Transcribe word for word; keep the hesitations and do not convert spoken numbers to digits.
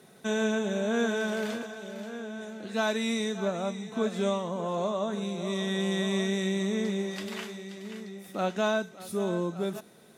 غریبم کجایی فقط تو